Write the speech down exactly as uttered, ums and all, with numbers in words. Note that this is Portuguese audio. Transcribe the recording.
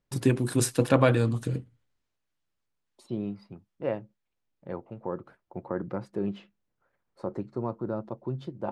do tempo que você tá trabalhando, cara. Sim, sim. É, é, eu concordo, cara. Concordo bastante. Só tem que tomar cuidado com a quantidade